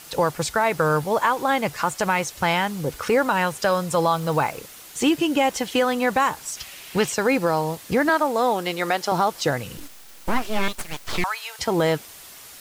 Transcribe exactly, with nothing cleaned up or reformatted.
or prescriber will outline a customized plan with clear milestones along the way, so you can get to feeling your best. With Cerebral, you're not alone in your mental health journey. We're here to empower you to live